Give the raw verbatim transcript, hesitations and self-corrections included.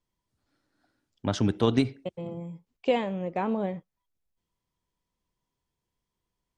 משהו מתודי? כן, לגמרי.